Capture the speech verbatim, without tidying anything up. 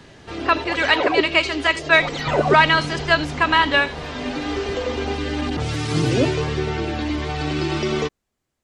Computer and communications expert, Rhino Systems Commander.